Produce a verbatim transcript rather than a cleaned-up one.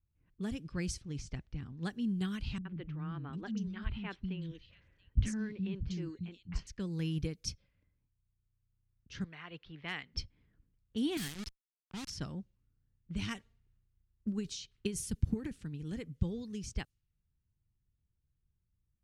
let it gracefully step down. Let me not have the drama. Let me not have things turn into an escalated traumatic event. And also that which is supportive for me, let it boldly step